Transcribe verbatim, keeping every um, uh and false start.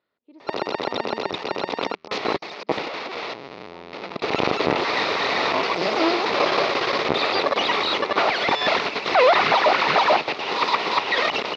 He decided to follow me and go over and farm.